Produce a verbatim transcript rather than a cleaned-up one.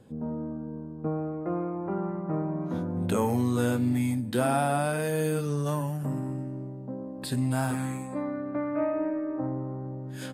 Don't let me die alone tonight.